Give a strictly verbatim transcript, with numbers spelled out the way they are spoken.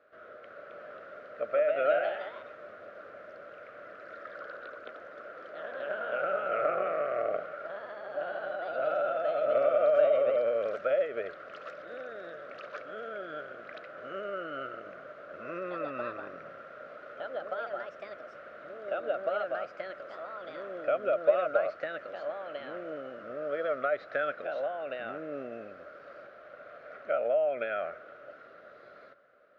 Cà phê nữa. Oh, baby. Come to Papa. Nice tentacles. Come to Papa. Nice tentacles. Come to Papa. Nice tentacles. Got long now. Mm, look at them nice tentacles. Got long now. Mm. Got long now.